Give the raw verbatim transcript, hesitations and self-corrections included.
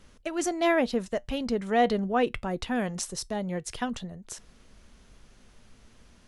It was a narrative that painted red and white by turns the Spaniard's countenance.